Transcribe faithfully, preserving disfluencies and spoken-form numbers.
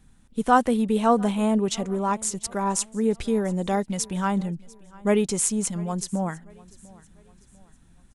He thought that he beheld the hand which had relaxed its grasp reappear in the darkness behind him, ready to seize him once more.